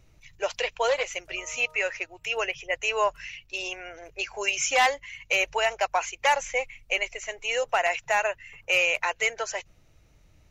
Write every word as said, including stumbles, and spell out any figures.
los tres poderes, en principio, ejecutivo, legislativo y, y judicial, eh, puedan capacitarse en este sentido para estar eh, atentos a